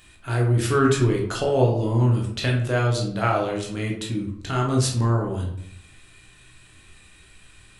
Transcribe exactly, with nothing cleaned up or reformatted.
I refer to a call loan of ten thousand dollars made to Thomas Merwin.